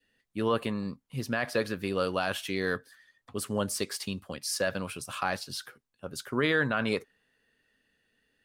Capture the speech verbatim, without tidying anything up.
You look in his max exit velo last year was one sixteen point seven, which was the highest of his career, ninety-eighth